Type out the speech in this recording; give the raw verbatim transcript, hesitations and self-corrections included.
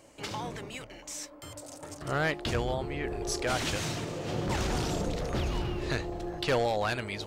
All the mutants. Alright, kill all mutants. Gotcha. Kill all enemies.